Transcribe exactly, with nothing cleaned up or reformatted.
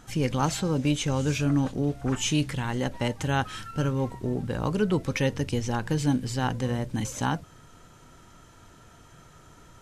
Fije glasova biće održano u kući Kralja Petra prvog u Beogradu. Početak je zakazan za devetnaest sati.